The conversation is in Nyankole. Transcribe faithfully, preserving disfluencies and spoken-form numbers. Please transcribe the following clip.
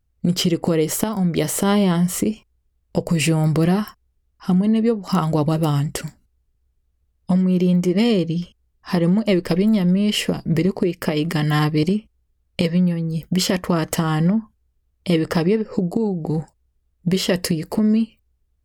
nikirikoresa omu bya sayansi okujumbura hamwe n'ebyobuhangwa bw'abantu. Omu irindiro eri harimu ebika by'enyamaishwa birikwikaigana abiri, ebinyonyi bishatu ataano, ebika by'ebihuguugu bishatu ikumi,